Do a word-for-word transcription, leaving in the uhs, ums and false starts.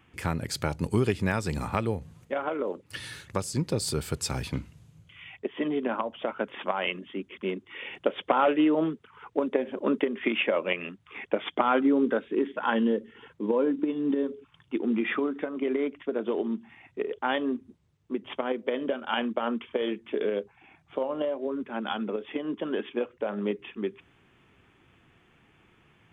Kernexperten Ulrich Nersinger. Hallo. Ja, hallo. Was sind das für Zeichen? Es sind in der Hauptsache zwei Insignien. Das Pallium und, der, und den Fischerring. Das Pallium, das ist eine Wollbinde, die um die Schultern gelegt wird, also um ein mit zwei Bändern, ein Band fällt äh, vorne herunter, ein anderes hinten. Es wird dann mit, mit